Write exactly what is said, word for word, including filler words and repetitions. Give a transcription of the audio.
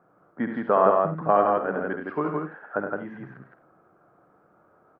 Die Zitaten tragen eine Mitschuld an diesen